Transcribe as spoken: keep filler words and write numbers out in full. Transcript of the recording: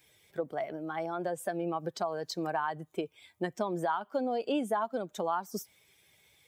problemima. I onda sam im obećala da ćemo raditi na tom zakonu i zakon o pčelarstvu